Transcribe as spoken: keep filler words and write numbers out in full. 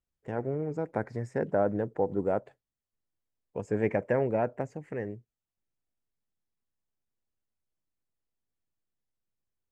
Tem alguns ataques de ansiedade, né? O pobre do gato. Você vê que até um gato tá sofrendo.